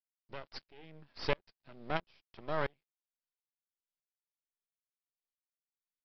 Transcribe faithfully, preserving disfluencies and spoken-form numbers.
That's game, set and match to Murray.